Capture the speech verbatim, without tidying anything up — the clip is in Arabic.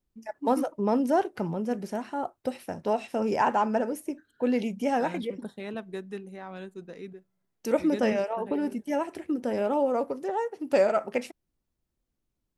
كان مظ- منظر كان منظر بصراحة تحفة تحفة، وهي قاعدة عمالة بصي كل اللي يديها انا واحد مش يروح متخيله بجد اللي هي عملته ده، ايه ده؟ تروح بجد مش مطيراه، وكل ما متخيله. تديها واحد تروح مطيراه وراه، كل ده رايح مطيراه، ما كانش